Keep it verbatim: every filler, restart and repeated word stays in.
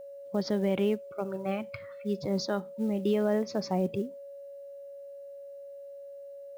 was a very prominent feature of medieval society.